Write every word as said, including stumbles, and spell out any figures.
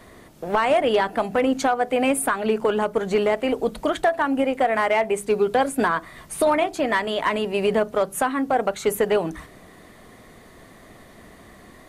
वायरी या कंपनीच्या वतीने सांगली कोल्हापूर जिल्ह्यातील उत्कृष्ट कामगिरी करणाऱ्या डिस्ट्रीब्युटर्सना सोन्याची नाणी आणि विविध प्रोत्साहनपर बक्षिसे देऊन